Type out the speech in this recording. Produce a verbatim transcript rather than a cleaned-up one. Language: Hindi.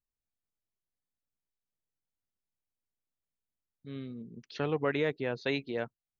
हम्म, चलो बढ़िया किया, सही किया।